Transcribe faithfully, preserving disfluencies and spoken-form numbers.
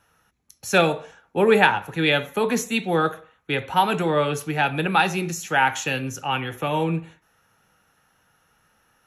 So what do we have? Okay, we have focused deep work, we have Pomodoros, we have minimizing distractions on your phone,